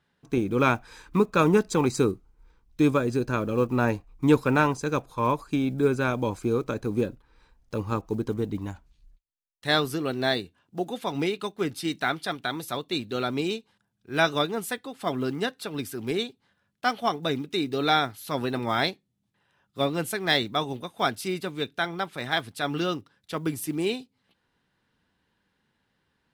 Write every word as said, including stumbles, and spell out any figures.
tỷ đô la, mức cao nhất trong lịch sử. Tuy vậy, dự thảo đạo luật này nhiều khả năng sẽ gặp khó khi đưa ra bỏ phiếu tại Thượng viện. Tổng hợp của biên tập viên Đình Nam. Theo dự luật này, Bộ Quốc phòng Mỹ có quyền chi tám trăm tám mươi sáu tỷ đô la Mỹ, là gói ngân sách quốc phòng lớn nhất trong lịch sử Mỹ, tăng khoảng bảy mươi tỷ đô la so với năm ngoái. Gói ngân sách này bao gồm các khoản chi cho việc tăng năm phẩy hai phần trăm lương cho binh sĩ Mỹ,